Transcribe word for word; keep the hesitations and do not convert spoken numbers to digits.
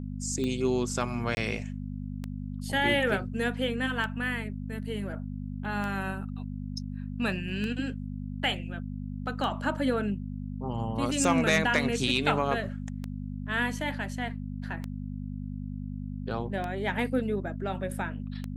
see you somewhere ใช่แบบเนื้อเพลงน่ารักมากเนื้อเพลงแบบอ่าเหมือนแต่งแบบประกอบภาพยนตร์อ๋อจริงซองๆเหมืแดอนดังใน แต่งผีนี่ TikTok ป่ะครับด้วยอ่าใช่ค่ะใช่ค่ะเดี๋ยวเดี๋ยวอยากให้คุณอยู่แบบลองไปฟัง